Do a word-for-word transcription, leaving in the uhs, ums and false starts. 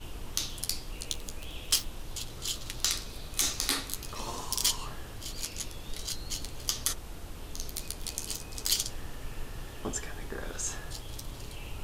That's kind of gross.